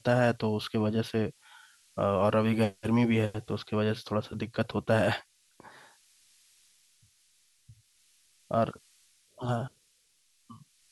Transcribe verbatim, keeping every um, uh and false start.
है तो उसके वजह से अ, और अभी गर्मी भी है तो उसकी वजह से थोड़ा सा दिक्कत होता है। और हाँ।